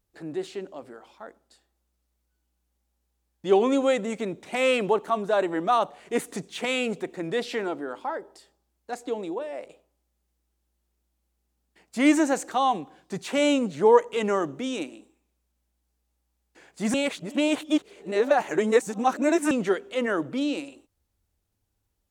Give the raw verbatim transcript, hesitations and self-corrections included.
condition of your heart. The only way that you can tame what comes out of your mouth is to change the condition of your heart. That's the only way. Jesus has come to change your inner being. Jesus never change your inner being.